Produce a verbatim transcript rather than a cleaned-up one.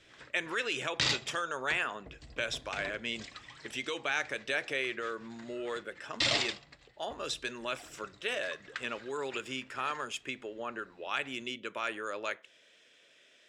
and really helped to turn around Best Buy. I mean, if you go back a decade or more, the company had almost been left for dead. In a world of e-commerce, people wondered, why do you need to buy your elect?